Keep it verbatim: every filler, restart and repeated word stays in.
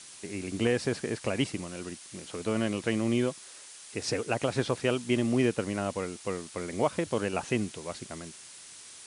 el inglés es, es clarísimo, en el, sobre todo en el Reino Unido, que se, la clase social viene muy determinada por el, por, por el lenguaje, por el acento, básicamente.